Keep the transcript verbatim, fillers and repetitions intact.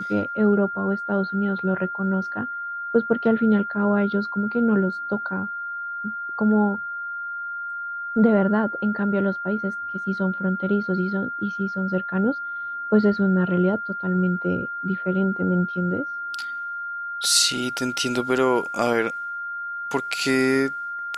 que Europa o Estados Unidos lo reconozca, pues porque al fin y al cabo a ellos como que no los toca como de verdad. En cambio los países que sí son fronterizos y, son, y sí son cercanos, pues es una realidad totalmente diferente, ¿me entiendes? Sí, te entiendo, pero a ver, ¿por qué?